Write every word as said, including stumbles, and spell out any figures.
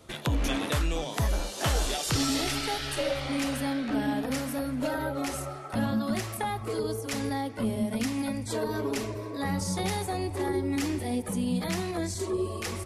Tiffany's and bottles of bubbles. Girls with tattoos feel like getting in trouble. Lashes and diamonds, A T M machines.